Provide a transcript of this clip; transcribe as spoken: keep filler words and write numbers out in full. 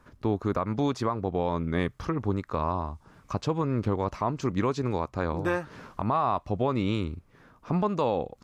또 그 남부지방법원의 풀을 보니까 가처분 결과가 다음 주로 미뤄지는 것 같아요. 네. 아마 법원이 한 번 더